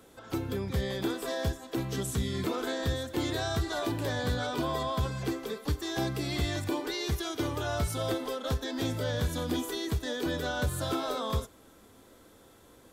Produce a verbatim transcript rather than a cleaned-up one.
Y aunque no estés, yo sigo respirando que el amor. Te fuiste de aquí, descubriste otros brazos, borraste mis besos, me hiciste pedazos.